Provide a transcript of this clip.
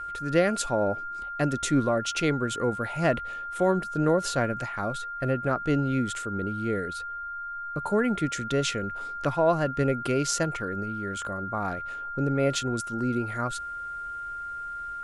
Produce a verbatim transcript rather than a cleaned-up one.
The dance hall and the two large chambers overhead formed the north side of the house and had not been used for many years. According to tradition, the hall had been a gay center in the years gone by, when the mansion was the leading house